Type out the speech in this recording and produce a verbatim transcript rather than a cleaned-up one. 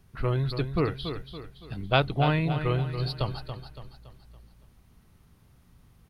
ruins the purse, and bad wine ruins the stomach.